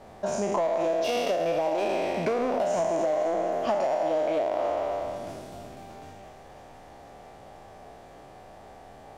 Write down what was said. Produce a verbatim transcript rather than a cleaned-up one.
में कॉपियां चेक करने वाले दोनों असातिज़ा को हटा दिया गया।